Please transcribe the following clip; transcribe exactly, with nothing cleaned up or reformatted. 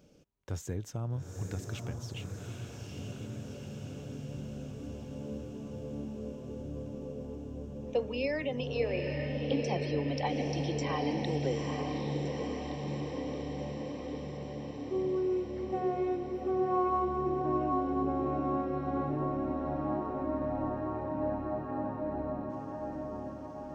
Das Seltsame und das Gespenstische. The Weird and the Eerie. Interview mit einem digitalen Double.